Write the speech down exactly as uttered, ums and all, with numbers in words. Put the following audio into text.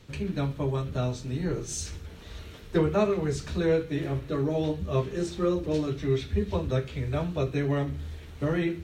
kingdom for one thousand years. They were not always clear the, of the role of Israel, role of Jewish people in that kingdom, but they were very